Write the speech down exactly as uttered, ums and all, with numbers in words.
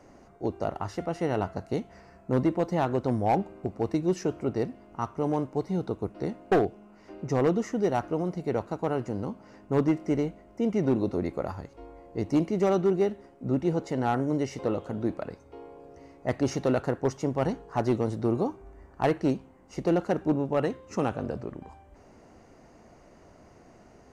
ও তার আশেপাশের এলাকাকে নদীপথে আগত মগ ও প্রতিকূল শত্রুদের আক্রমণ প্রতিহত করতে ও জলদস্যুদের আক্রমণ থেকে রক্ষা করার জন্য নদীর তীরে তিনটি দুর্গ তৈরি করা হয়। এই তিনটি জলদুর্গের দুটি হচ্ছে নারায়ণগঞ্জের শীতলক্ষার দুই পারে। একটি শীতলক্ষার পশ্চিম পারে হাজীগঞ্জ দুর্গ, আরেকটি শীতলক্ষার পূর্ব পারে সোনাকান্দা দুর্গ।